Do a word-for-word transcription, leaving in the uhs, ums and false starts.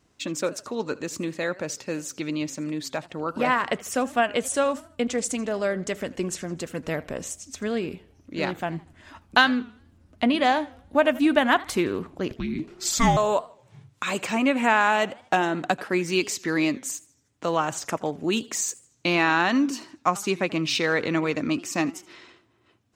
So it's cool that this new therapist has given you some new stuff to work yeah, with. Yeah, it's so fun. It's so interesting to learn different things from different therapists. It's really, really yeah. fun. Um, Anita, what have you been up to lately? So I kind of had um, a crazy experience the last couple of weeks, and I'll see if I can share it in a way that makes sense.